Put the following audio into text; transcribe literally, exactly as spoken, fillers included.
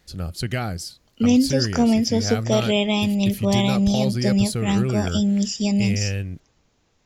It's enough. So, guys, Lentos comenzó su carrera en el Guaraní Antonio Franco en Misiones.